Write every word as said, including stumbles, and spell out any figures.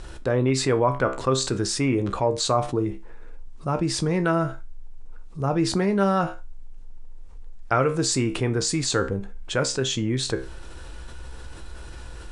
Dionysia walked up close to the sea and called softly, Labismena! Labismena! Out of the sea came the sea serpent, just as she used to.